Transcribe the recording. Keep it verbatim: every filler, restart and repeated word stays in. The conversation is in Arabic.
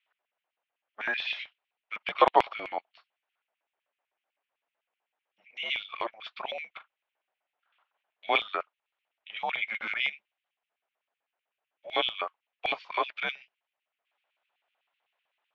ماشي، اديك اربع اختيارات: نيل ارمسترونج ولا يوري جاجارين ولا باز ألدرين